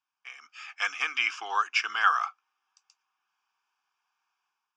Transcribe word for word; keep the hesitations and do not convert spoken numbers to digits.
and Hindi for chimera.